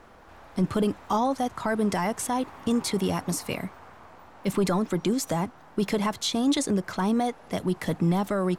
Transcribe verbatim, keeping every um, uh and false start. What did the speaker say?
and putting all that carbon dioxide into the atmosphere. If we don't reduce that, we could have changes in the climate that we could never recover.